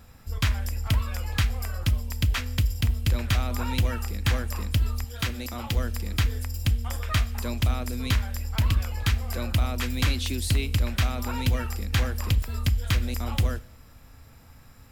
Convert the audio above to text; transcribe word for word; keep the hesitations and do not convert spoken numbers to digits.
Don't bother me working, working. For me, I'm working. Don't bother me. Don't bother me. Can't you see? Don't bother me working, working. For me, I'm working.